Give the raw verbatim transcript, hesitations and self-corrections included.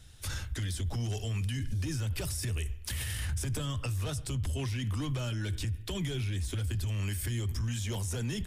que les secours ont dû désincarcérer. C'est un vaste projet global qui est engagé. Cela fait en effet plusieurs années